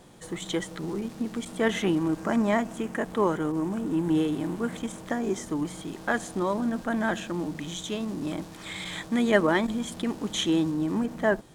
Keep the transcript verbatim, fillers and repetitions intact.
Существует непостижимое понятие, которого мы имеем во Христа Иисусе, основано по нашему убеждению на евангельском учении. Мы так